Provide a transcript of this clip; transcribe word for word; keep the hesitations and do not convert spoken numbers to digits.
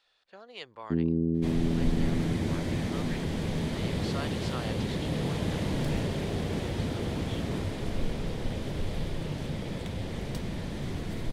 Johnny and Barney. The exciting scientists joined them.